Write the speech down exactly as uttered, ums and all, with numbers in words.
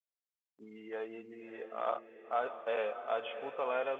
E aí ele, a, a, é, a disputa lá era